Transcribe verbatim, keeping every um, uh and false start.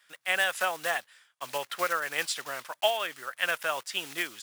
N F L Net on both Twitter and Instagram for all of your N F L team news,